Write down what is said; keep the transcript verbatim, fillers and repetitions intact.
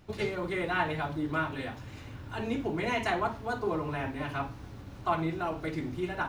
โอเคโอเคได้เลยครับดีมากเลยอ่ะอันนี้ผมไม่แน่ใจว่าว่าตัวโรงแรมเนี่ยครับตอนนี้เราไปถึงที่ระดับ